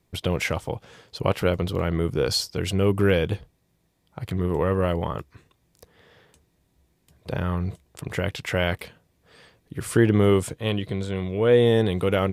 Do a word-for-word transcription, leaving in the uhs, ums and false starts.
don't shuffle. So watch what happens when I move this. There's no grid. I can move it wherever I want. Down from track to track. You're free to move, and you can zoom way in and go down